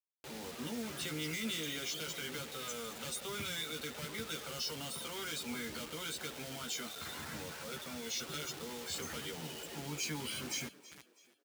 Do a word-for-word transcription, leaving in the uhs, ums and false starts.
Вот. Ну, тем не менее, я считаю, что ребята достойны этой победы, хорошо настроились, мы готовились к этому матчу. Вот. Поэтому считаю, что все по делу. Получилось очень